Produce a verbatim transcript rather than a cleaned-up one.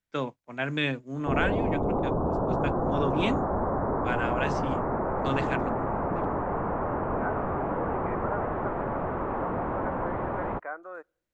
necesito ponerme un horario, yo creo que después me acomodo bien para ahora sí no dejarlo por último. Claro, porque bueno, ahorita pues, no le puede ir predicando de